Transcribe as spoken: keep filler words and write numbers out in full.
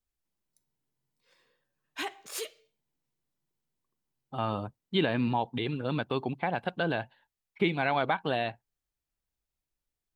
Ờ, với lại một điểm nữa mà tôi cũng khá là thích đó là khi mà ra ngoài Bắc là